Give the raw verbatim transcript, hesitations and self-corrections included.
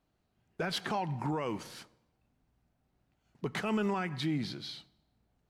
That's called growth. Becoming like Jesus.